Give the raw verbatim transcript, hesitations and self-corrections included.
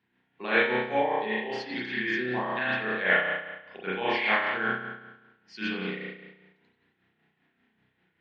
L'aéroport est aussi utilisé par Enter Air pour des vols charter saisonniers.